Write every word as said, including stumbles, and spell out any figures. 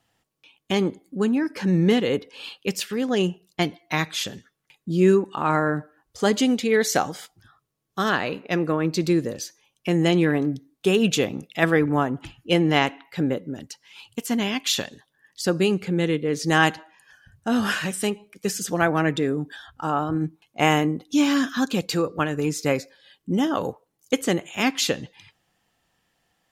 And when you're committed, it's really an action. You are pledging to yourself, I am going to do this. And then you're engaging everyone in that commitment. It's an action. So being committed is not, oh, I think this is what I want to do. Um, and yeah, I'll get to it one of these days. No, it's an action.